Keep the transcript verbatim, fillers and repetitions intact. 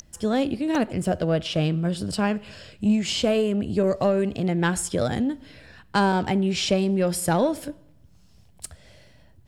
You can kind of insert the word shame most of the time. You shame your own inner masculine um, and you shame yourself.